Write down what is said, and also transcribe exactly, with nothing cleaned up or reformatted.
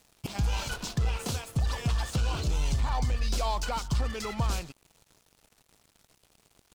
How many y'all got criminal minded?